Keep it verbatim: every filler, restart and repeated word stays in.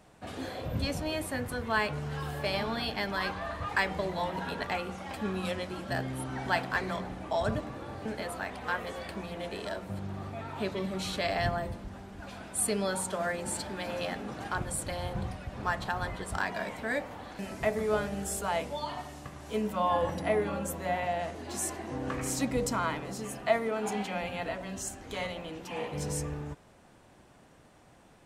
It gives me a sense of like family and like I belong in a community that's like I'm not odd. It's like I'm in a community of people who share like similar stories to me and understand my challenges I go through. Everyone's like involved, everyone's there, just it's just a good time. It's just everyone's enjoying it, everyone's getting into it. It's just